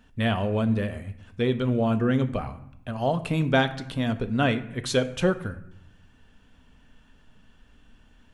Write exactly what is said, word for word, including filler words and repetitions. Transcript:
Now, one day, they had been wandering about, and all came back to camp at night except Tyrker.